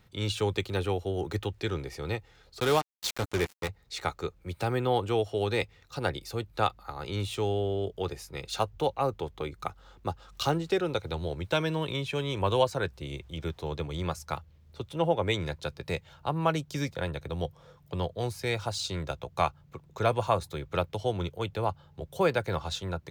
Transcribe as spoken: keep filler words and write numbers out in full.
印象的な情報を受け取ってるんですよね。それは視覚ですね。視覚、見た目の情報でかなりそういった印象をですねシャットアウトというか、まあ感じてるんだけども見た目の印象に惑わされているとでも言いますか、そっちの方がメインになっちゃっててあんまり気づいてないんだけども、この音声発信だとかクラブハウスというプラットフォームにおいてはもう声だけの発信になって